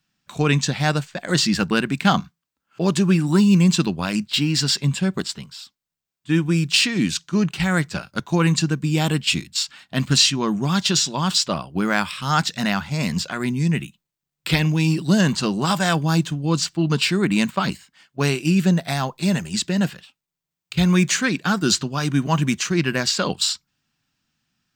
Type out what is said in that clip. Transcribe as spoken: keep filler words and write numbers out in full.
according to how the Pharisees had let it become? Or do we lean into the way Jesus interprets things? Do we choose good character according to the Beatitudes and pursue a righteous lifestyle where our heart and our hands are in unity? Can we learn to love our way towards full maturity and faith, where even our enemies benefit? Can we treat others the way we want to be treated ourselves?